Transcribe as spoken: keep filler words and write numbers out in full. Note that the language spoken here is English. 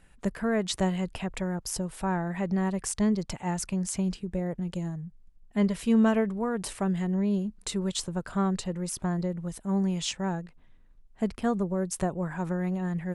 The courage that had kept her up so far had not extended to asking Saint Hubert again, and a few muttered words from Henri, to which the Vicomte had responded with only a shrug, had killed the words that were hovering on her